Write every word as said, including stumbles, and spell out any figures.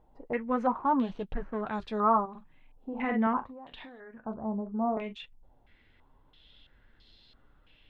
It was a harmless epistle after all. He had not yet heard of Anna's marriage.